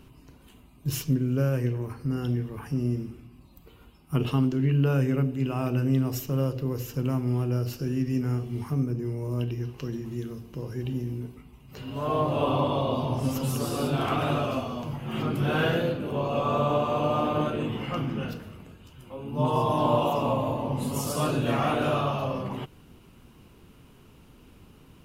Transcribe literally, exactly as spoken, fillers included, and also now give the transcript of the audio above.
Bismillahirrahmanirrahim. Elhamdülillahi Rabbil alemin. Esselatu vesselamu ala seyyidina Muhammedin ve alihi tayyibin ve tahirin. Allahümme salli ala Muhammed ve ali Muhammed. Allahümme salli ala